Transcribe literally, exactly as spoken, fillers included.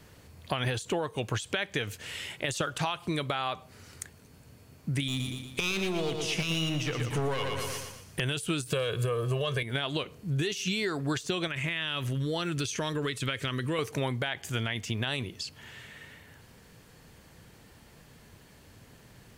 on a historical perspective and start talking about the annual change of growth. And this was the, the, the one thing. Now, look, this year, we're still going to have one of the stronger rates of economic growth going back to the nineteen nineties.